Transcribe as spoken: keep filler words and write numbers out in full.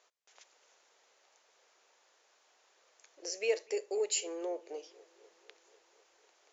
сбер ты очень нудный